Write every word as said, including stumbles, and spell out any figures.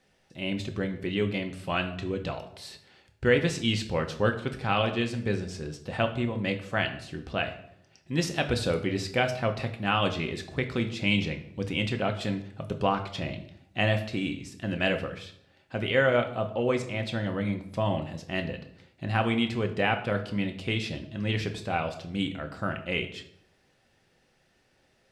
aims to bring video game fun to adults. Bravus Esports works with colleges and businesses to help people make friends through play. In this episode, we discussed how technology is quickly changing with the introduction of the blockchain, N F Ts, and the metaverse, how the era of always answering a ringing phone has ended, and how we need to adapt our communication and leadership styles to meet our current age.